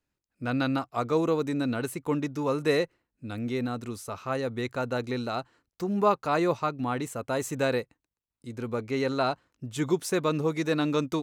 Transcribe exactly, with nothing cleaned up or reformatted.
ನನ್ನನ್ನ ಅಗೌರವದಿಂದ ನಡೆಸಿಕೊಂಡಿದ್ದೂ ಅಲ್ದೇ ನಂಗೇನಾದ್ರೂ ಸಹಾಯ ಬೇಕಾದಾಗ್ಲೆಲ್ಲ ತುಂಬಾ ಕಾಯೋ ಹಾಗ್ ಮಾಡಿ ಸತಾಯ್ಸಿದಾರೆ, ಇದ್ರ್ ಬಗ್ಗೆಯೆಲ್ಲ ಜುಗುಪ್ಸೆ ಬಂದ್ಹೋಗಿದೆ ನಂಗಂತೂ.